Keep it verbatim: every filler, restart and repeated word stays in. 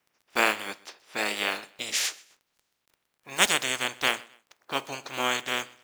felnőtt fejjel is. Negyed évente kapunk majd